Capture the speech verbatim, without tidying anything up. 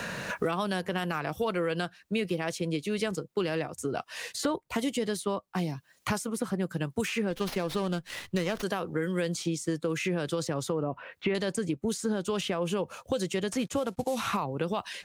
然后呢跟他拿了货的人呢没有给他钱，也就是这样子不了了之了。所以他就觉得说，哎呀，他是不是很有可能不适合做销售呢？那要知道人人其实都适合做销售的哦，觉得自己不适合做销售或者觉得自己做的不够好的话，